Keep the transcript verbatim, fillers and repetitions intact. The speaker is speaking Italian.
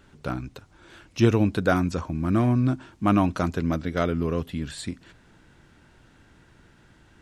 ottanta. Geronte danza con Manon, Manon canta il madrigale loro a Tirsi,